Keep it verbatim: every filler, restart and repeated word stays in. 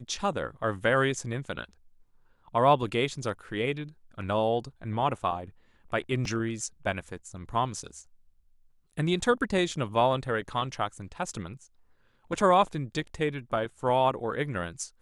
each other are various and infinite. Our obligations are created, annulled, and modified by injuries, benefits, and promises. And the interpretation of voluntary contracts and testaments, which are often dictated by fraud or ignorance,